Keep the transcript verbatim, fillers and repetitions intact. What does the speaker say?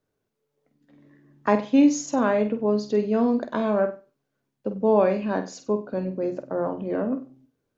At his side was the young Arab the boy had spoken with earlier.